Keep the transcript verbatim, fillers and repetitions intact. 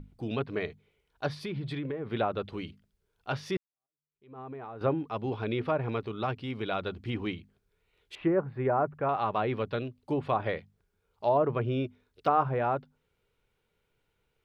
हुकूमत में अस्सी हिजरी में विलादत हुई। अस्सी इमाम आज़म अबू हनीफा रहमतुल्लाह की विलादत भी हुई। शेख ज़ियाद का आबाई वतन कूफा है और वहीं ताहयात